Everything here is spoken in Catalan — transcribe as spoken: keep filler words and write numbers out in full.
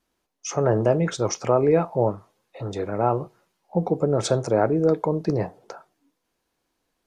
Són endèmics d'Austràlia on, en general, ocupen el centre àrid del continent.